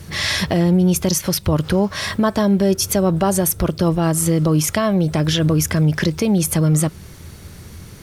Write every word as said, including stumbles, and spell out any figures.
Ministerstwo Sportu. Ma tam być cała baza sportowa z boiskami, także boiskami krytymi, z całym zapasem